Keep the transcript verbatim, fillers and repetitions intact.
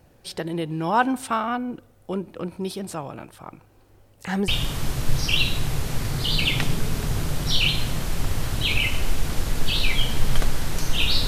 Ich dann in den Norden fahren und, und nicht ins Sauerland fahren. Haben Sie